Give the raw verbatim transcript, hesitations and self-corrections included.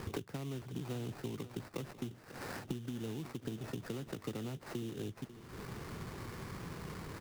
spotykamy, zbliżają się uroczystości jubileuszu pięćdziesięciolecia koronacji